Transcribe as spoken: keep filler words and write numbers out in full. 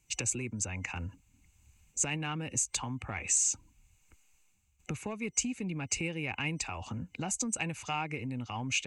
das Leben sein kann. Sein Name ist Tom Price. Bevor wir tief in die Materie eintauchen, lasst uns eine Frage in den Raum stellen.